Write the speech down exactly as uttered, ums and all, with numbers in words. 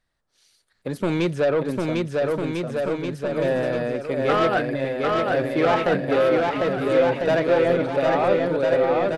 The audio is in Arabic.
كان اسمه ميت ذا روبنسون اسمه ميت ذا روبنسون ميت ذا روبنسون كان جايب لك ان في واحد في واحد اشترك يعني